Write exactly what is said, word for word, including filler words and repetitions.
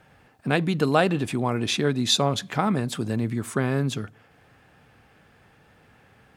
And I'd be delighted if you wanted to share these songs and comments with any of your friends or